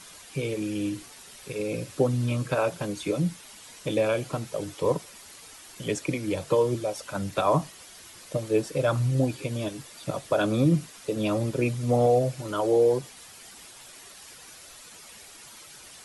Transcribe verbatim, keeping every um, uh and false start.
él eh, ponía en cada canción. Él era el cantautor, él escribía todo y las cantaba, entonces era muy genial. O sea, para mí tenía un ritmo, una voz